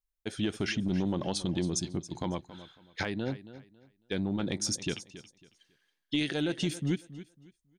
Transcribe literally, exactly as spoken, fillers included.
vier verschiedene Nummern aus von dem, was ich mitbekommen habe. Keine der Nummern existiert. Gehe relativ